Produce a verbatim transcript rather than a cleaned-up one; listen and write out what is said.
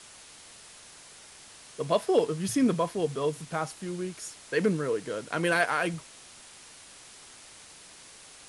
The Buffalo, have you seen the Buffalo Bills the past few weeks? They've been really good. I mean, I, I